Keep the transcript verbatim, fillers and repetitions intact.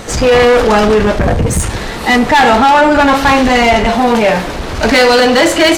here while we repair this. And Caro, how are we going to find the, the hole here? Okay, well in this case